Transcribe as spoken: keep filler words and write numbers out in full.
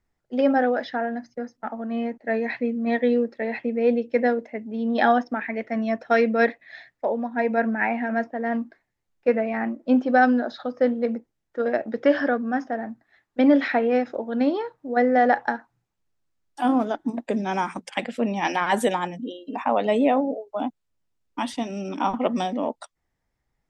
ليه ما اروقش على نفسي واسمع اغنية تريح لي دماغي وتريح لي بالي كده وتهديني، او اسمع حاجة تانية تهايبر فاقوم هايبر معاها مثلا كده. يعني انتي بقى من الاشخاص اللي بت... بتهرب مثلا من الحياة في اغنية ولا لأ؟ اه لا، ممكن ان انا احط حاجة في اني انعزل عن اللي حواليا وعشان اهرب من الواقع.